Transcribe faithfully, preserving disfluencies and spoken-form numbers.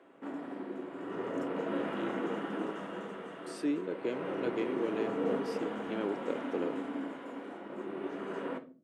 Sí, la Kem, la Kem igual es parecida. Y me gusta harto la verdad.